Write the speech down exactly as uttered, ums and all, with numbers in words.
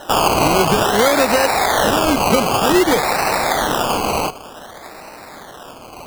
Get rid of it. Complete it.